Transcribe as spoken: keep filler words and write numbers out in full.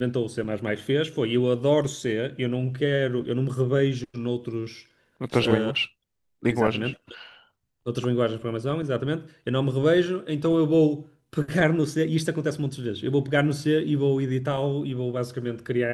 inventou o C mais mais fez foi, eu adoro C, eu não quero, eu não me revejo noutros... Outras uh, línguas. Linguagens. Outras linguagens de programação, exatamente. Eu não me revejo, então eu vou pegar no C, e isto acontece muitas vezes, eu vou pegar no C e vou editá-lo e vou basicamente criar